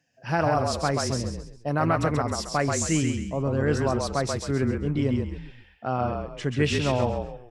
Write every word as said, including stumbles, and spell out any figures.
had a lot of spice in it. And I'm not talking about spicy, although there is a lot of spicy food in the Indian uh, traditional